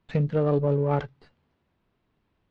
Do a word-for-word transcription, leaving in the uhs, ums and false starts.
centre del baluard.